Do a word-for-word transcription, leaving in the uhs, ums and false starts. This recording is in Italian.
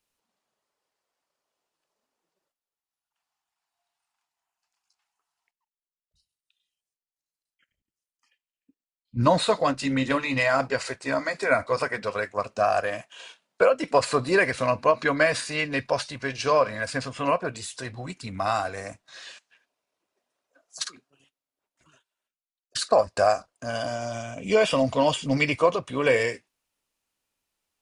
Non so quanti milioni ne abbia effettivamente, è una cosa che dovrei guardare, però ti posso dire che sono proprio messi nei posti peggiori, nel senso sono proprio distribuiti male. Ascolta, eh, io adesso non conosco, non mi ricordo più le